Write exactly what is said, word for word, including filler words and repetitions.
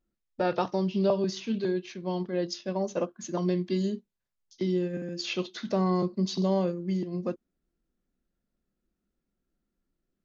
Bah, partant du nord au sud, heu, tu vois un peu la différence alors que c'est dans le même pays et heu, sur tout un continent, heu, oui, on voit